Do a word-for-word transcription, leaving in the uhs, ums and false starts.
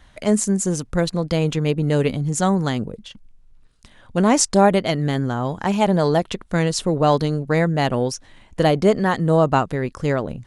Instances of personal danger may be noted in his own language. When I started at Menlo, I had an electric furnace for welding rare metals that I did not know about very clearly.